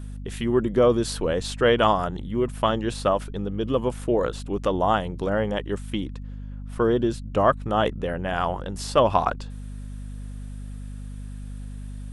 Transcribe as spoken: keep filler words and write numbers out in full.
If you were to go this way, straight on, you would find yourself in the middle of a forest with a lion glaring at your feet, for it is dark night there now, and so hot.